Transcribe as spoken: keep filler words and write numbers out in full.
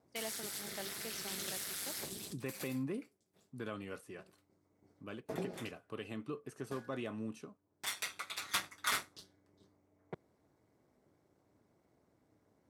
de las salas comunitarias que son gratuitas? Depende de la universidad, ¿vale? Porque, mira, por ejemplo, es que eso varía mucho.